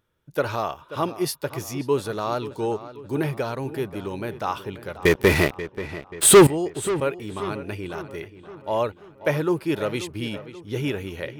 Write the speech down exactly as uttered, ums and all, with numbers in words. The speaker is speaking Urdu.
طرح ہم اس تکذیب و ضلال کو گنہگاروں کے دلوں میں داخل کر دیتے ہیں، سو وہ اس پر ایمان نہیں لاتے، اور پہلوں کی روش بھی یہی رہی ہے۔